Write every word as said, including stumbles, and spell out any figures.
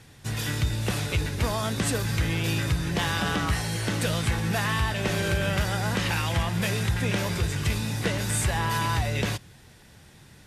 in front of me now. Doesn't matter how I may feel, 'cause deep inside